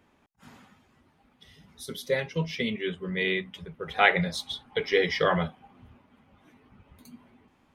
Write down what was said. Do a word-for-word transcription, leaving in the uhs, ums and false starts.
Substantial changes were made to the protagonist, Ajay Sharma.